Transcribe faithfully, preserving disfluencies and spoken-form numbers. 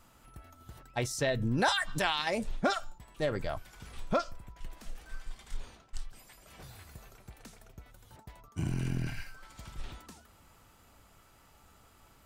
I said not die. Huh. There we go. Huh.